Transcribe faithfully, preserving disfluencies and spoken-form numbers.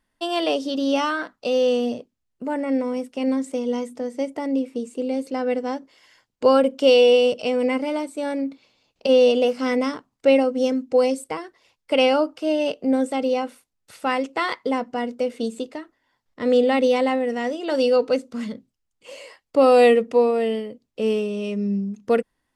Elegiría, eh, bueno, no, es que no sé, las dos están difíciles, la verdad, porque en una relación eh, lejana, pero bien puesta, creo que nos haría f- falta la parte física. A mí lo haría, la verdad, y lo digo pues por, por, por, em,